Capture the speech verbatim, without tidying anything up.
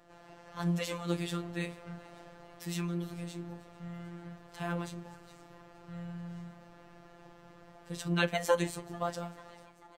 안 되신 분도 계셨는데 드신 분들도 계시고 다양하신 것 같아요. 그래서 전날 팬사도 있었고. 맞아,